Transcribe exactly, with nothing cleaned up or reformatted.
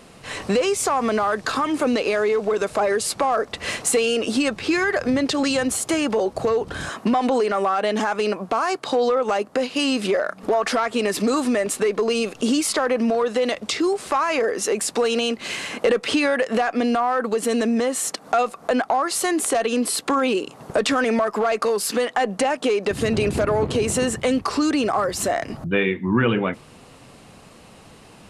They saw Menard come from the area where the fire sparked, saying he appeared mentally unstable, quote, mumbling a lot and having bipolar-like behavior. While tracking his movements, they believe he started more than two fires, explaining it appeared that Menard was in the midst of an arson-setting spree. Attorney Mark Reichel spent a decade defending federal cases, including arson. They really went